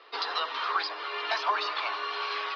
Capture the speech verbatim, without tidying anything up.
To the prison as hard as you can.